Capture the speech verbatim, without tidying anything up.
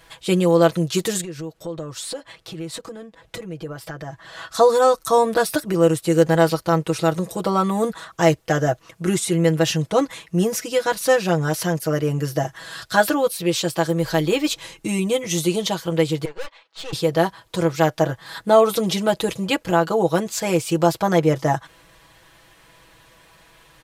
және олардың жеті жүзге жуық қолдаушысы келесі күнін түрмеде бастады. Халықаралық қауымдастық Беларусьтегі наразылық танытушылардың қудалануын айыптады. Брюссель мен Вашингтон Минскіге қарсы жаңа санкциялар енгізді. Қазір отыз бес жастағы Михалевич үйінен жүздеген шақырымдай жердегі Чехияда тұрып жатыр. Наурыздың жиырма төртінде Прага оған саяси баспана берді.